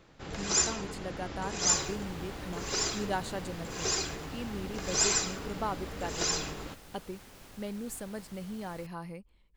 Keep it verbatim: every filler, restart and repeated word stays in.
ਕੀਮਤਾਂ ਵਿੱਚ ਲਗਾਤਾਰ ਵਾਧੇ ਨੂੰ ਵੇਖਣਾ ਨਿਰਾਸ਼ਾਜਨਕ ਹੈ। ਇਹ ਮੇਰੇ ਬਜਟ ਨੂੰ ਪ੍ਰਭਾਵਿਤ ਕਰ ਰਿਹਾ ਹੈ ਅਤੇ ਮੈਨੂੰ ਸਮਝ ਨਹੀਂ ਆ ਰਿਹਾ ਹੈ